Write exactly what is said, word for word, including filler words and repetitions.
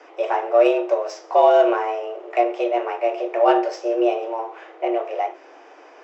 If I'm going to scold my grandkid and my grandkid don't want to see me anymore, then they'll be like,